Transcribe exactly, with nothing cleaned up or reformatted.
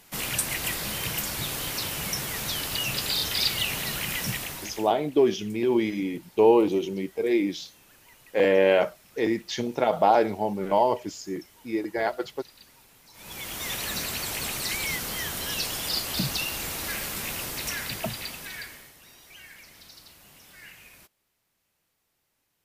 Isso lá em dois mil e dois, dois mil e três, é, ele tinha um trabalho em home office e ele ganhava tipo